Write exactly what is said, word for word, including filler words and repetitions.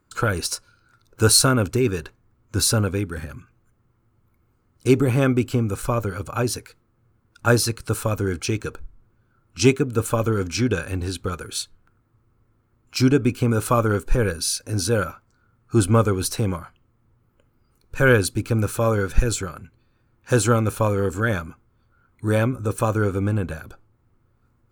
Christ, the son of David, the son of Abraham. Abraham became the father of Isaac, Isaac the father of Jacob, Jacob the father of Judah and his brothers. Judah became the father of Perez and Zerah, whose mother was Tamar. Perez became the father of Hezron, Hezron the father of Ram, Ram the father of Amminadab.